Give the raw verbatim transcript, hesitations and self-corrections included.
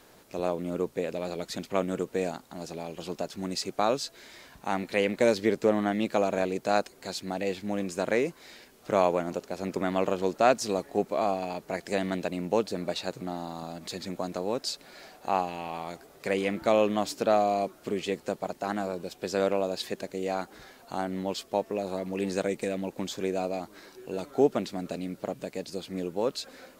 de la Unió Europea, de les eleccions per la Unió Europea en els, els resultats municipals. Um, creiem que desvirtuen una mica la realitat que es mereix Molins de Rei, però bueno, en tot cas entomem els resultats. La CUP eh, pràcticament mantenim vots, hem baixat una, cent cinquanta vots. Eh, creiem que el nostre projecte, per tant, després de veure la desfeta que hi ha en molts pobles, a Molins de Rei queda molt consolidada la CUP, ens mantenim prop d'aquests dos mil vots.